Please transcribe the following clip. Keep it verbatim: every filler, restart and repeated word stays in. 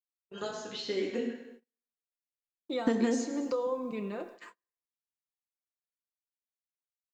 Nasıl bir şeydi? Yani eşimin doğum günü.